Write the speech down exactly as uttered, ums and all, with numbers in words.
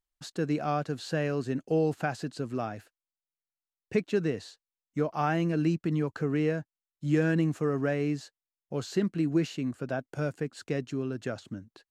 Master the art of sales in all facets of life. Picture this: you're eyeing a leap in your career, yearning for a raise, or simply wishing for that perfect schedule adjustment.